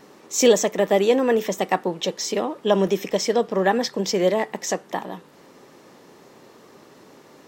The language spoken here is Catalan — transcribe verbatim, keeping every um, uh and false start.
Si la Secretaria no manifesta cap objecció, la modificació del programa es considera acceptada.